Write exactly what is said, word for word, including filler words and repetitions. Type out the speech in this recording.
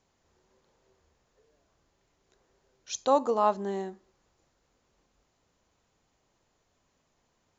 что главное